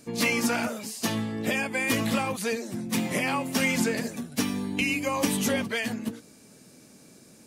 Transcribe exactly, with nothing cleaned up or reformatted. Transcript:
Jesus, heaven closing, hell freezing, egos tripping.